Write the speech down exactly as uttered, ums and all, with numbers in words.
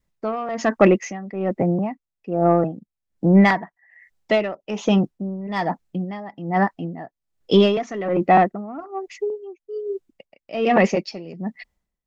Toda esa colección que yo tenía quedó en nada, pero es en nada, en nada, en nada, en nada. Y ella se lo gritaba como, oh, sí, sí. Ella me decía Chelis, ¿no?